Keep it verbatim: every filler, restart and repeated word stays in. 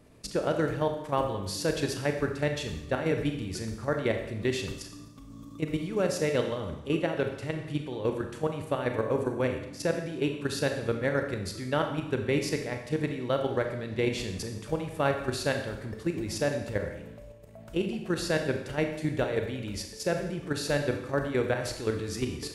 to other health problems such as hypertension, diabetes, and cardiac conditions. In the U S A alone, eight out of ten people over twenty-five are overweight, seventy-eight percent of Americans do not meet the basic activity level recommendations, and twenty-five percent are completely sedentary. eighty percent of type two diabetes, seventy percent of cardiovascular disease,